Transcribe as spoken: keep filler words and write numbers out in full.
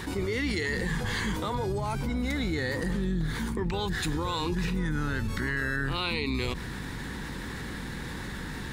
An idiot. I'm a walking idiot. We're both drunk. Another beer. I know.